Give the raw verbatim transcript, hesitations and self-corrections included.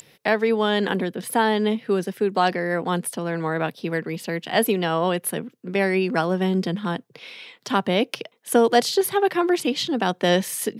Everyone under the sun who is a food blogger wants to learn more about keyword research. As you know, it's a very relevant and hot topic. So let's just have a conversation about this.